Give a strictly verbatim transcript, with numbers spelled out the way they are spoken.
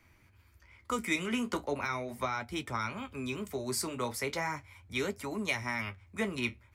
Câu chuyện liên tục ồn ào và thi thoảng những vụ xung đột xảy ra giữa chủ nhà hàng, doanh nghiệp